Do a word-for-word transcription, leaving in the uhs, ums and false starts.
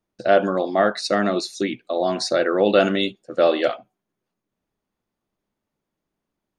Admiral Mark Sarno's fleet alongside her old enemy, the "Valiant".